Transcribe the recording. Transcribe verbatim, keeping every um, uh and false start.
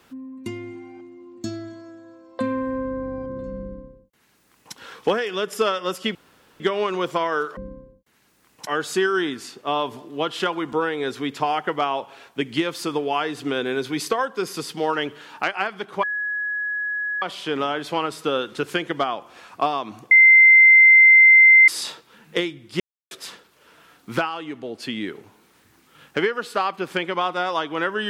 Well, hey, let's uh, let's keep going with our our series of What Shall We Bring as we talk about the gifts of the wise men. And as we start this this morning, I, I have the question I just want us to, to think about. Um, a gift valuable to you? Have you ever stopped to think about that? Like whenever you're